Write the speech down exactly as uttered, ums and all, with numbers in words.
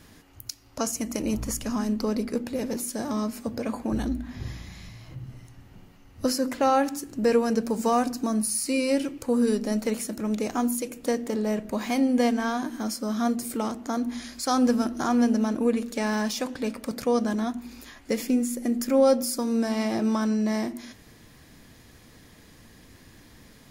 patienten inte ska ha en dålig upplevelse av operationen. Och såklart, beroende på vart man syr på huden, till exempel om det är ansiktet eller på händerna, alltså handflatan, så använder man olika tjocklek på trådarna. Det finns en tråd som man